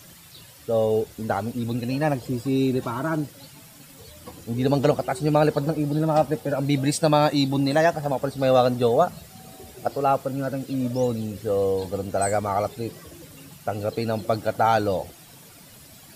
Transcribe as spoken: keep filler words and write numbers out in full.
So, yung daming ibon kanina, nagsisiliparan. Hindi naman galong kataas yung mga lipad ng ibon nila mga kapre, pero ang bibris na mga ibon nila yan, kasama pa rin si Mayawagan Jowa. At wala pa rin natin ibon. So, ganoon talaga mga kalapit. Tanggapin ang pagkatalo.